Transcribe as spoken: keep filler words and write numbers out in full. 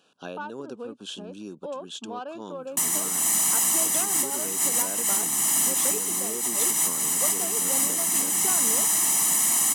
I had no other purpose in view but to restore calm to her mind, and to reiterate the gratitude which she unworthy Stefani had given her affection.